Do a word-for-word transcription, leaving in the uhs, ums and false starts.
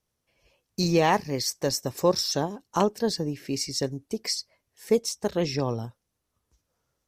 Hi ha restes de força altres edificis antics fets de rajola.